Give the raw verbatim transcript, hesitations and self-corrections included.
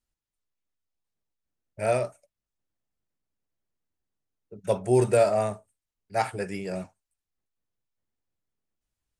اه، الدبور ده، اه. نحلة دي، اه.